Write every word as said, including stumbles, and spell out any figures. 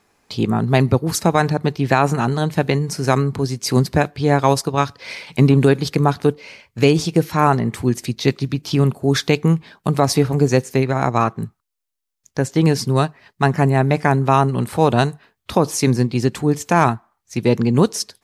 Thema. Und mein Berufsverband hat mit diversen anderen Verbänden zusammen ein Positionspapier herausgebracht, in dem deutlich gemacht wird, welche Gefahren in Tools wie ChatGPT und Co. stecken und was wir vom Gesetzgeber erwarten. Das Ding ist nur, man kann ja meckern, warnen und fordern, trotzdem sind diese Tools da. Sie werden genutzt